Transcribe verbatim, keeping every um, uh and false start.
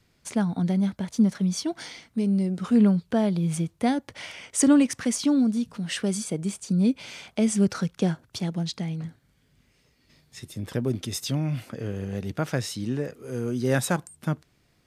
Cela en dernière partie de notre émission, mais ne brûlons pas les étapes. Selon l'expression, on dit qu'on choisit sa destinée. Est-ce votre cas, Pierre Bronstein ? C'est une très bonne question. Euh, elle n'est pas facile. Euh, il y a un certain